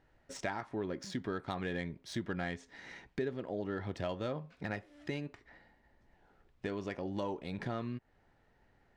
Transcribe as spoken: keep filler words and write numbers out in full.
Staff were like super accommodating, super nice. Bit of an older hotel though, and I think there was like a low income